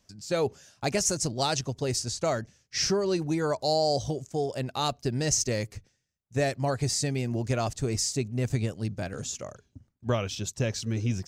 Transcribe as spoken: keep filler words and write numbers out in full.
And so I guess that's a logical place to start. Surely we are all hopeful and optimistic that Marcus Semien will get off to a significantly better start. Broadus just texted me. He's